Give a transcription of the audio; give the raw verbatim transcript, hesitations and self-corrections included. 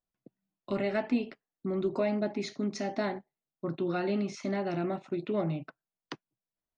Horregatik, munduko hainbat hizkuntzatan Portugalen izena darama fruitu honek.